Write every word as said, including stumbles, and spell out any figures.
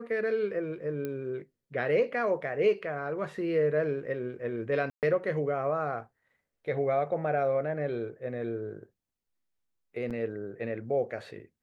que era el, el, el Gareca o Careca, algo así, era el, el, el delantero que jugaba, que jugaba con Maradona en el, en el, en el, en el Boca, sí.